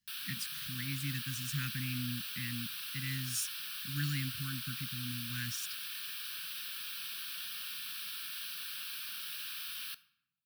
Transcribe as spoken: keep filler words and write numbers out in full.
it's crazy that this is happening, and it is really important for people in the West